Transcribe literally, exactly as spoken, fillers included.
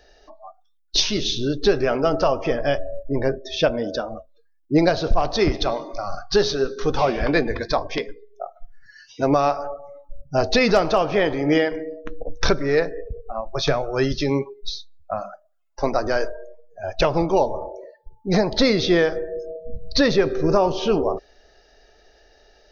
其实这两张照片，哎，应该下面一张啊，应该是发这一张啊，这是葡萄园的那个照片啊。那么啊，这张照片里面特别啊，我想我已经啊同大家呃交通过了。你看这些这些葡萄树啊。